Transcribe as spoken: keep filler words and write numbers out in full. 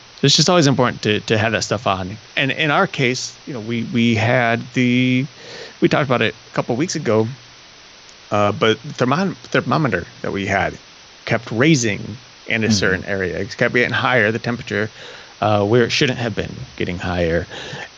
It's just always important to to have that stuff on. And in our case, you know, we we had the we talked about it a couple of weeks ago, uh, but the thermom- thermometer that we had kept raising in a mm-hmm. certain area. It kept getting higher, the temperature, uh, where it shouldn't have been getting higher.